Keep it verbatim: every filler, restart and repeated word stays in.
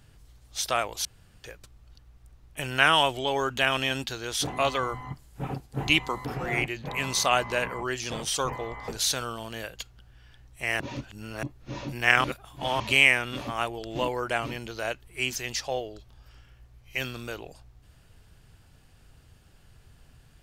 stylus tip. And now I've lowered down into this other deeper created inside that original circle, the center on it. And now again I will lower down into that eighth inch hole in the middle.